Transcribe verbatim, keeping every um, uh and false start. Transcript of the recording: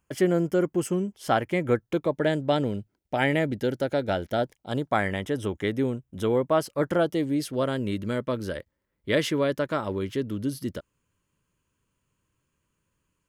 चे नंतर पुसून, सारकें घट्ट कपड्यांत बांदून, पाळण्या भितर ताका घालतात आनी पाळण्याचे झोके दिवन, जवळपास अठरा ते वीस वरां न्हीद मेळपाक जाय. ह्या शिवाय ताका आवयचें दूदच दितात.